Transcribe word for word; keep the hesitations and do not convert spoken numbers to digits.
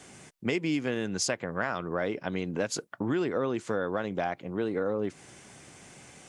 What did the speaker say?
maybe even in the second round, right? I mean, that's really early for a running back and really early